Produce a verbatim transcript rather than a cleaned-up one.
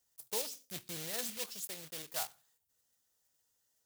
αυτός που την έσδιωξε στα ημιτελικά.